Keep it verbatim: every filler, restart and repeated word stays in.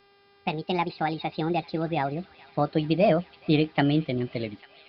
Permiten la visualización de archivos de audio, foto y video directamente en un televisor.